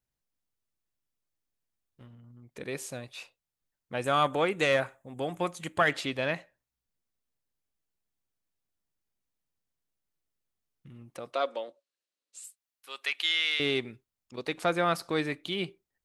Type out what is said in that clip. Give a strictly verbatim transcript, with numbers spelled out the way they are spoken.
Hum, interessante. Mas é uma boa ideia, um bom ponto de partida, né? Hum, Então tá bom. Vou ter que vou ter que fazer umas coisas aqui.